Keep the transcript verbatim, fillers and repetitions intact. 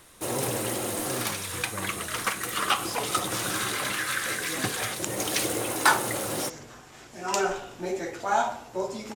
And I'm going to make a clap. Both of you can